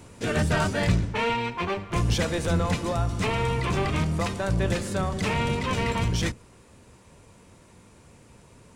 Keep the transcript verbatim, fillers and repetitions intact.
Je le savais. J'avais un emploi fort intéressant. J'ai